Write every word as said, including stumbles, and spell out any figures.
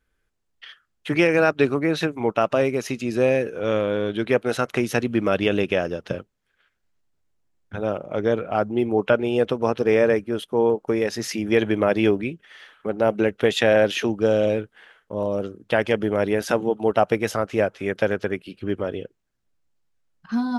क्योंकि अगर आप देखोगे सिर्फ मोटापा एक ऐसी चीज है अ, जो कि अपने साथ कई सारी बीमारियां लेके आ जाता है है ना। अगर आदमी मोटा नहीं है तो बहुत रेयर है कि उसको कोई ऐसी सीवियर बीमारी होगी, वरना ब्लड प्रेशर, शुगर और क्या क्या बीमारियां सब वो मोटापे के साथ ही आती है, तरह तरह की, की बीमारियां। हाँ